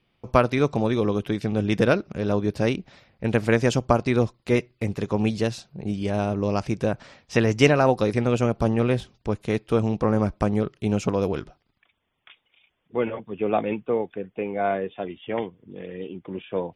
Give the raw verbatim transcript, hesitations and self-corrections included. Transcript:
partidos, como digo, lo que estoy diciendo es literal, el audio está ahí, en referencia a esos partidos que, entre comillas, y ya hablo de la cita, se les llena la boca diciendo que son españoles, pues que esto es un problema español y no solo de Huelva. Bueno, pues yo lamento que él tenga esa visión, eh, incluso